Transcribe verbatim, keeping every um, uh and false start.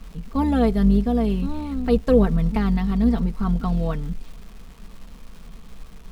ก็เลยตอนนี้ก็เลยไปตรวจเหมือนกันนะคะเนื่องจากมีความกังวล